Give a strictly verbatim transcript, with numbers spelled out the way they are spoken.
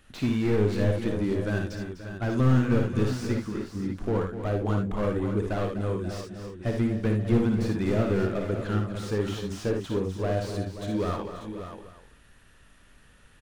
Two years after the event, I learned of this secret report by one party without notice, having been given to the other of a conversation said to have lasted two hours.